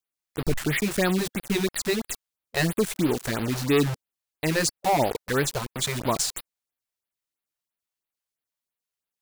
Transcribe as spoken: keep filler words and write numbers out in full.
The patrician families became extinct, as the feudal families did, and as all aristocracies must.